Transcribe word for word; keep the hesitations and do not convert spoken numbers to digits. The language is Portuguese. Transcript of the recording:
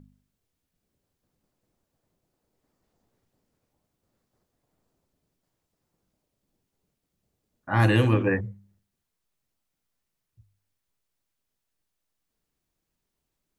Caramba, velho.